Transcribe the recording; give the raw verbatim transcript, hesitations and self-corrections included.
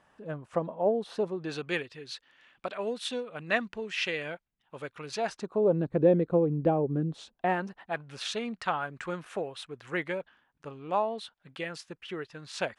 um, from all civil disabilities, but also an ample share of ecclesiastical and academical endowments, and at the same time to enforce with rigor the laws against the Puritan sect.